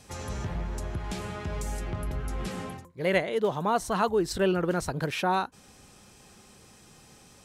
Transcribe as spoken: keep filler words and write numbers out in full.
ಗೆಳೆಯರೆ, ಇದು ಹಮಾಸ್ ಹಾಗೂ ಇಸ್ರೇಲ್ ನಡುವಿನ ಸಂಘರ್ಷ